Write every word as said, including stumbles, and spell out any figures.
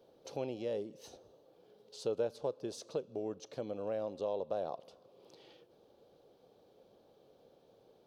twenty-eighth. So that's what this clipboard's coming around is all about.